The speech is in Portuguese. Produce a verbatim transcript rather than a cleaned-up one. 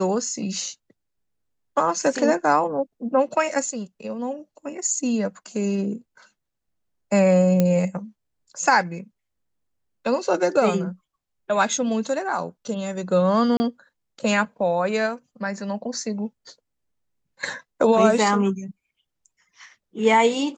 doces. Nossa, que Sim. legal. Não, não conhe... Assim, eu não conhecia, porque, é, sabe, eu não sou Sim. vegana. Eu acho muito legal. Quem é vegano, quem apoia, mas eu não consigo. Eu Pois é, acho. amiga. E aí,